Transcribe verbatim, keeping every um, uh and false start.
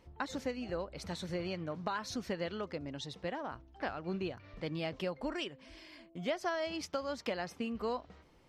Ha sucedido, está sucediendo, va a suceder lo que menos esperaba. Claro, algún día tenía que ocurrir. Ya sabéis todos que a las cinco